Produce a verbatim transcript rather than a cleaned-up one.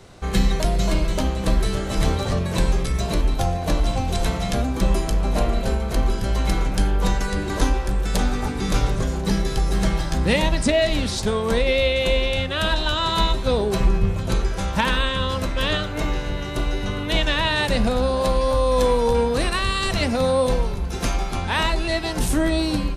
Let me tell you a story not long ago, high on a mountain in Idaho, in Idaho, I was living free.